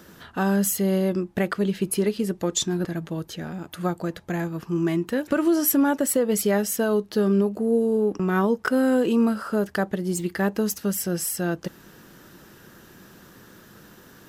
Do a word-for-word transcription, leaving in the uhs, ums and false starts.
а, се преквалифицирах и започнах да работя това, което правя в момента. Първо за самата себе си. Аз от много малка имах така предизвикателства с